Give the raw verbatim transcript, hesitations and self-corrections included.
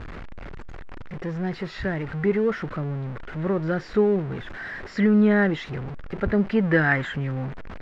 Это значит, шарик берешь у кого-нибудь, в рот засовываешь, слюнявишь его и потом кидаешь в него.